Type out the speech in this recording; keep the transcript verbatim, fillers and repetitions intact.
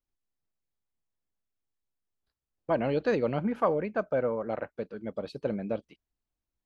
Bueno, yo te digo, no es mi favorita, pero la respeto y me parece tremenda artista.